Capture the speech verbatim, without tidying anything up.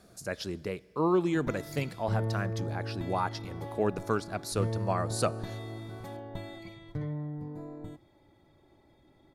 It's actually a day earlier, but I think I'll have time to actually watch and record the first episode tomorrow. So